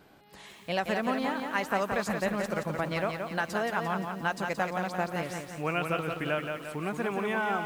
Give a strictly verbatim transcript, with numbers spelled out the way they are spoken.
En la ceremonia ha estado presente nuestro compañero Nacho de Gamón. Nacho, ¿qué tal? Buenas tardes. Buenas tardes, Pilar. Fue una ceremonia